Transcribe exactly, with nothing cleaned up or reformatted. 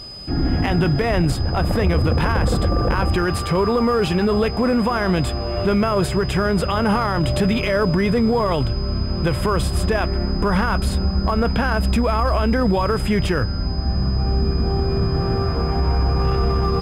And the Ben's a thing of the past. After its total immersion in the liquid environment, the mouse returns unharmed to the air-breathing world. The first step, perhaps, on the path to our underwater future.